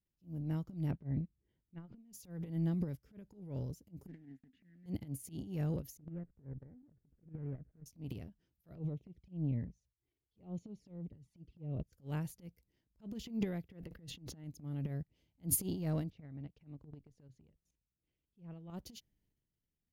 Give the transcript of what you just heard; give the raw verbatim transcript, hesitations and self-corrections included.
with Malcolm Netburn. Malcolm has served in a number of critical roles, including as the chairman and C E O of C B S Global, a subsidiary of Hearst Media, for over fifteen years. He also served as C T O at Scholastic, publishing director at the Christian Science Monitor, and C E O and chairman at Chemical Week Associates. He had a lot to share